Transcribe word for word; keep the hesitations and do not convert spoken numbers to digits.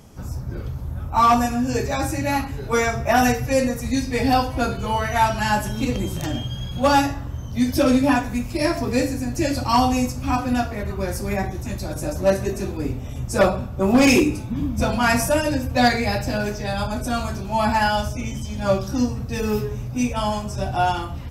All in the hood. Y'all see that? Where L A Fitness, it used to be a health club going out, now it's a kidney center. What? You, so you have to be careful. This is intentional. All these popping up everywhere, so we have to attend to ourselves. Let's get to the weed. So, the weed. So my son is thirty, I told you. My son went to Morehouse. He's, you know, cool dude. He owns a... Um,